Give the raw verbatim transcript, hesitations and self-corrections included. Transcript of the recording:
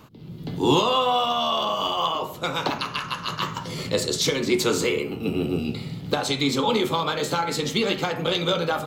Uff! Es ist schön, Sie zu sehen. Dass Sie diese Uniform eines Tages in Schwierigkeiten bringen würde, davon